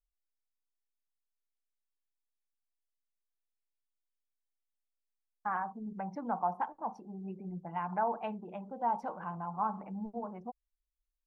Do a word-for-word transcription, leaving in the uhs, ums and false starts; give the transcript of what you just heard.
À thì bánh chưng nó có sẵn và chị, mình thì mình phải làm đâu, em thì em cứ ra chợ hàng nào ngon thì em mua thế thôi.